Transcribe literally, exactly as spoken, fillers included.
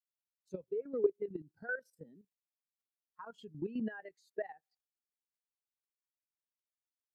So if they were with him in person, how should we not expect